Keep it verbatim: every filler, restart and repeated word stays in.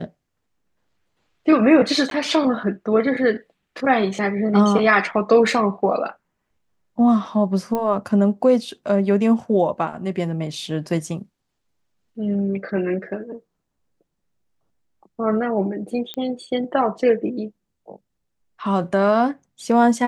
就没有，就是他上了很多，就是突然一下，就是那些啊，亚超都上货了。哇，好不错，可能贵，呃，有点火吧，那边的美食最近。嗯，可能可能。哦，那我们今天先到这里。好的，希望下